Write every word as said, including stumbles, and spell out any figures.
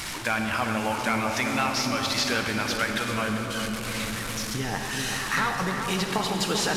down, you're having a lockdown. I think that's the most disturbing aspect at the moment. Yeah. How, I mean, is it possible to assess